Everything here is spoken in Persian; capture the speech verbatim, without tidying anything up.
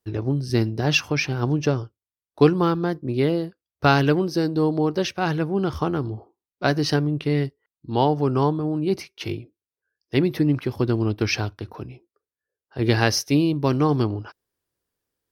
پهلوون زندش خوشه عمو جان. گل محمد میگه پهلوون زنده و مردش پهلوون خانمو. بعدش هم این که ما و ناممون یه تیکه‌ایم. نمیتونیم که خودمون رو دو شقه کنیم. اگه هستیم با ناممون.